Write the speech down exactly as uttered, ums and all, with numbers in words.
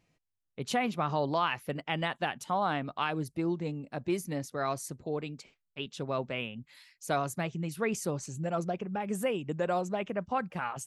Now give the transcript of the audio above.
it changed my whole life. And, and at that time, I was building a business where I was supporting teacher wellbeing. So I was making these resources, and then I was making a magazine, and then I was making a podcast,